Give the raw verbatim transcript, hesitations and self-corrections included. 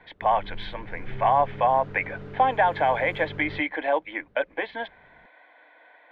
It's part of something far, far bigger. Find out how H S B C could help you at business...